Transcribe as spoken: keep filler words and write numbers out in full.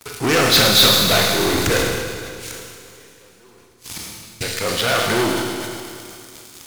We don't send something back to refit. It comes out new.